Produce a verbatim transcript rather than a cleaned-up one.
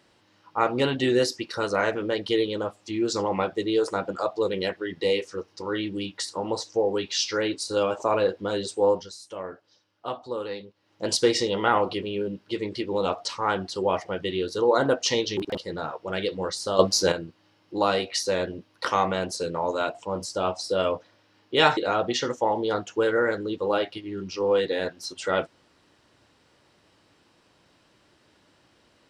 I'm going to do this because I haven't been getting enough views on all my videos, and I've been uploading every day for three weeks, almost four weeks straight, so I thought I might as well just start uploading and spacing them out, giving you giving people enough time to watch my videos. It'll end up changing when, uh, when I get more subs and likes and comments and all that fun stuff. So yeah, uh, be sure to follow me on Twitter and leave a like if you enjoyed, and subscribe.